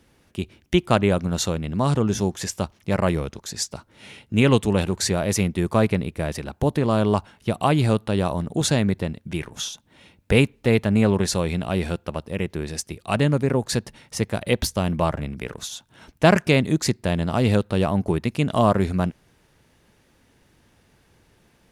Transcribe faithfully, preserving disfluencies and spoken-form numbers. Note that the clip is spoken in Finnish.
pikadiagnosoinnin mahdollisuuksista ja rajoituksista. Nielutulehduksia esiintyy kaikenikäisillä potilailla ja aiheuttaja on useimmiten virus. Peitteitä nielurisoihin aiheuttavat erityisesti adenovirukset sekä Epstein-Barrin virus. Tärkein yksittäinen aiheuttaja on kuitenkin A-ryhmän